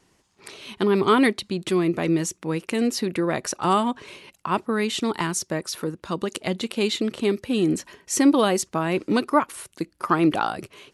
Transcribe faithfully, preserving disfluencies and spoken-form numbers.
And I'm honored to be joined by Miz Boykins, who directs all operational aspects for the public education campaigns symbolized by McGruff, the crime dog.